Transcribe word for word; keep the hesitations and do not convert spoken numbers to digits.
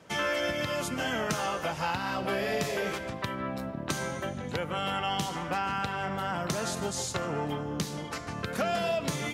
Prisoner of the highway, driven on by my restless soul. Call me